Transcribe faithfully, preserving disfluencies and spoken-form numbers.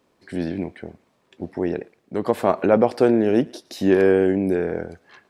exclusive, donc euh, vous pouvez y aller. Donc enfin, la Burton Lyric, qui est une des